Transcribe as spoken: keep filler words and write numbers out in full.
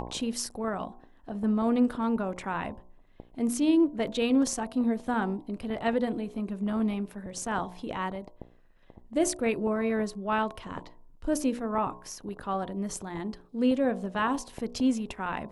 Chief Squirrel of the Moaning Congo tribe, and seeing that Jane was sucking her thumb and could evidently think of no name for herself, he added, "This great warrior is Wildcat, Pussy for Rocks, we call it in this land, leader of the vast Fatizi tribe,